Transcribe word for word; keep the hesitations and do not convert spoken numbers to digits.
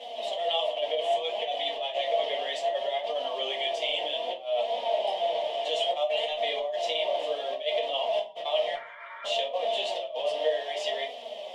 Starting off on a good foot, got beat by a heck of a good race car driver and a really good team, and uh, just proud and happy of our team for making the round here. Show it just uh, wasn't very racy race.